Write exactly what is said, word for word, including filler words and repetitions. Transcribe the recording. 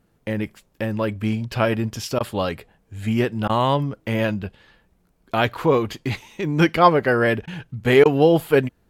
and and like being tied into stuff like Vietnam and, I quote, in the comic I read, Beowulf and